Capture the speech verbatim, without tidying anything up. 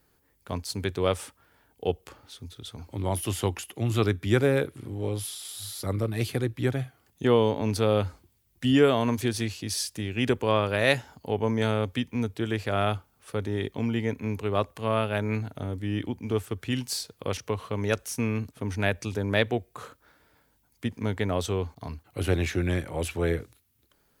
ganzen Bedarf ab, sozusagen. Und wenn du sagst, unsere Biere, was sind dann eure Biere? Ja, unser Bier an und für sich ist die Rieder Brauerei, aber wir bieten natürlich auch für die umliegenden Privatbrauereien äh, wie Uttendorfer Pilz, Ausspracher Merzen, vom Schneidl den Maibock, bieten wir genauso an. Also eine schöne Auswahl